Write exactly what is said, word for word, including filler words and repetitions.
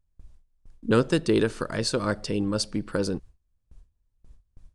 Note that data for isooctane must be present.